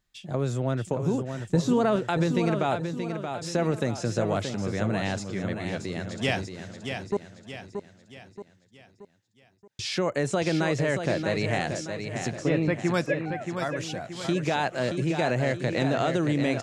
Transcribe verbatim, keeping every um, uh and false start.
That was wonderful. That was Who, wonderful. This is what I was, I've been thinking about. I've been thinking about several things since I watched the movie. I'm going to ask you. Maybe you have the answer. Yeah. Yeah. Yeah. Yeah. Short. It's like a nice haircut that he has. That he has. It's a clean. It's like he went to barbershop. He got a he got a haircut, and the other remakes